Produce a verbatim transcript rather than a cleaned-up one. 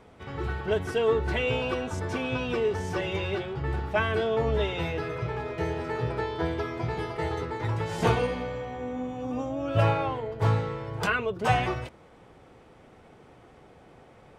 Blood so taints tears said a final letter. So long, I'm a black